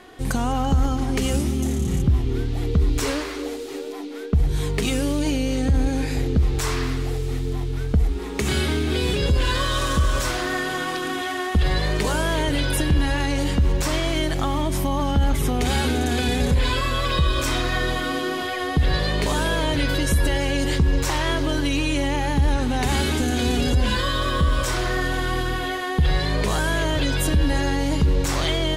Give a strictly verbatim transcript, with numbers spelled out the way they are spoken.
Call you, you, you here. What if tonight went on for forever? What if you stayed happily ever after? What if tonight went